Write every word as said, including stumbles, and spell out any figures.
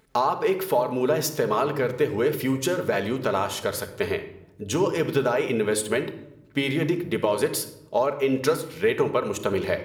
آپ ایک فارمولہ استعمال کرتے ہوئے فیوچر ویلیو تلاش کر سکتے ہیں جو ابتدائی انویسٹمنٹ، پیریوڈک ڈپازٹس اور انٹرسٹ ریٹوں پر مشتمل ہے۔